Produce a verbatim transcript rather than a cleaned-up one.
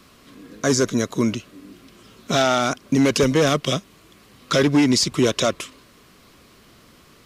Isaac Nyakundi. Uh, nimetembea hapa karibu hii ni siku ya tatu.